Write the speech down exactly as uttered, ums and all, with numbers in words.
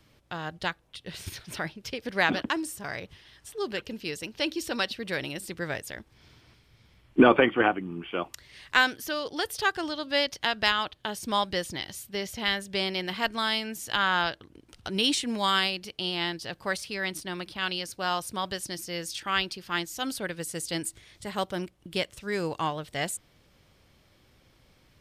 uh, Doctor Sorry, David Rabbitt. I'm sorry. It's a little bit confusing. Thank you so much for joining us, Supervisor. No, thanks for having me, Michelle. Um, so let's talk a little bit about a small business. This has been in the headlines uh, nationwide and, of course, here in Sonoma County as well. Small businesses trying to find some sort of assistance to help them get through all of this.